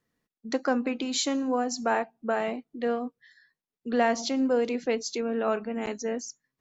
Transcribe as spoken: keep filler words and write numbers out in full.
The competition was backed by the Glastonbury Festival organisers.